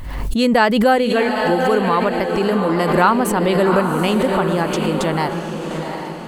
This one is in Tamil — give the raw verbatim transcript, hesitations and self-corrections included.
இந்த அதிகாரிகள் ஒவ்வொரு மாவட்டத்திலும் உள்ள கிராம சபைகளுடன் இணைந்து பணியாற்றுகின்றனர்.